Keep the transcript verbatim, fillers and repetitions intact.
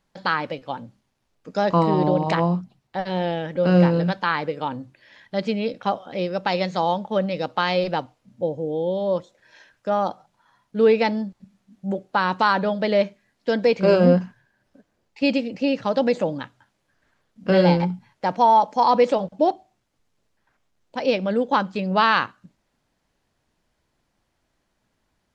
ตายไปก่อนก็อ๋อคือโดนกัดเออโดเออนกัดแล้วก็ตายไปก่อนแล้วทีนี้เขาเอก็ไปกันสองคนเนี่ยก็ไปแบบโอ้โหก็ลุยกันบุกป่าฝ่าดงไปเลยจนไปเอถึงอที่ที่ที่เขาต้องไปส่งอ่ะเอนั่นแหละอแต่พอพอเอาไปส่งปุ๊บพระเอกมารู้ความจริงว่า